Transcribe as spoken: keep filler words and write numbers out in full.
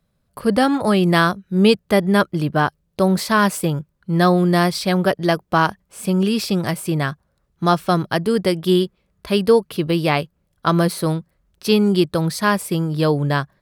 ꯈꯨꯗꯝ ꯑꯣꯏꯅ, ꯃꯤꯠꯇ ꯅꯞꯂꯤꯕ ꯇꯣꯡꯁꯥꯁꯤꯡ ꯅꯧꯅ ꯁꯦꯝꯒꯠꯂꯛꯄ ꯁꯤꯡꯂꯤꯁꯤꯡ ꯑꯁꯤꯅ ꯃꯐꯝ ꯑꯗꯨꯗꯒꯤ ꯊꯩꯗꯣꯛꯈꯤꯕ ꯌꯥꯏ ꯑꯃꯁꯨꯡ ꯆꯤꯟꯒꯤ ꯇꯣꯡꯁꯥꯁꯤꯡ ꯌꯧꯅ